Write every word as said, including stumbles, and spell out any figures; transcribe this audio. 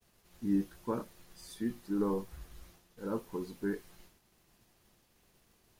yitwa Sweet Love yarakozwe.